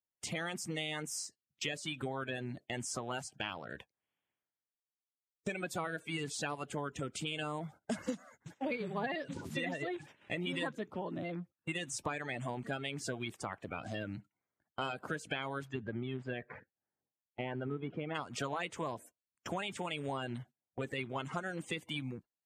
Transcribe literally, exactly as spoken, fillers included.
Terrence Nance, Jesse Gordon, and Celeste Ballard. Cinematography is Salvatore Totino. Wait, what? Seriously? Yeah, and he did, That's a cool name. He did Spider-Man Homecoming, so we've talked about him. Uh, Chris Bowers did the music, and the movie came out July twelfth, twenty twenty-one, with a one hundred fifty